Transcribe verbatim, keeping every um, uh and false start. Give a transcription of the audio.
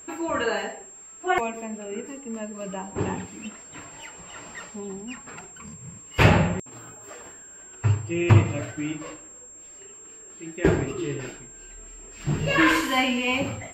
Food है boyfriend हो रही थी कि मैं आपको दांत लाती हूँ ये हैप्पी ठीक है बच्चे हैप्पी खुश रहिए।